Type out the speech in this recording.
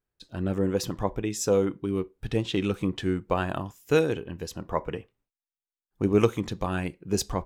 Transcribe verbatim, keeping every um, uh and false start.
another investment property, so we were potentially looking to buy our third investment property. We were looking to buy this property